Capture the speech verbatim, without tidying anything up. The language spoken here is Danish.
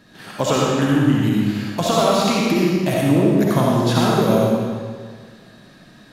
Og så er det blevet. Og så er der også sket det, at nogen er kommet i tanke om,